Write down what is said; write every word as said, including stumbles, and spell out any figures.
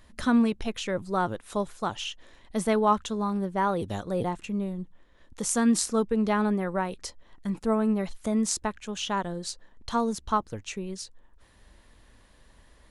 comely picture of love at full flush as they walked along the valley that late afternoon, the sun sloping down on their right and throwing their thin spectral shadows, tall as poplar trees,